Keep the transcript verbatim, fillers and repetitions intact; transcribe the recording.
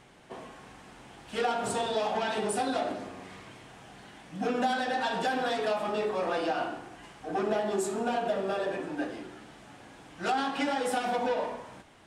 kila sallallahu alaihi wasallam bundala be aljanna ka fami ko rayyan bunda ni sunna dal mala be dunna lo akira isa ko